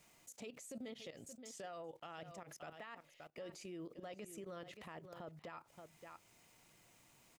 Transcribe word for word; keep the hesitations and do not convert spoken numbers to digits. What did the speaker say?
take submissions. So uh, he talks about that. Go to legacy launchpad pub dot